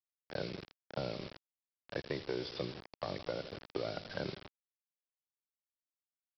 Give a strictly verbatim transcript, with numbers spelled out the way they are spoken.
And um, I think there's some chronic benefits to that. And